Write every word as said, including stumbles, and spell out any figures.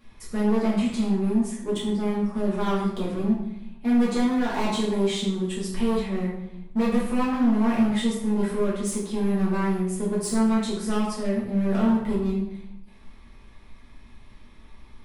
splendid entertainments, which Madame Clairval had given, and the general adulation which was paid her, made the former more anxious than before to secure an alliance that would so much exalt her in her own opinion